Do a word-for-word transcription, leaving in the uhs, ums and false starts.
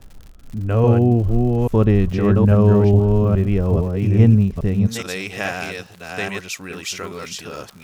no footage or no video or anything. So they had, they were just really struggling to